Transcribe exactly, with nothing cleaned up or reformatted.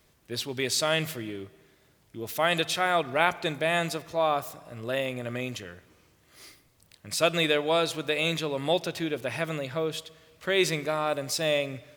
This will be a sign for you. You will find a child wrapped in bands of cloth and laying in a manger." And suddenly there was with the angel a multitude of the heavenly host, praising God and saying,